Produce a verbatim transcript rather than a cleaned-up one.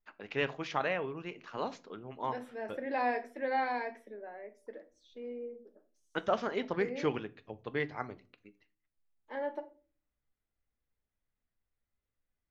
بعد كده يخشوا عليا ويقولوا لي انت خلصت، اقول لهم اه. بس بس ريلاكس ريلاكس ريلاكس ريلاكس شيل ريلاكس. انت اصلا ايه طبيعه اوكي. شغلك او طبيعه عملك انت؟ انا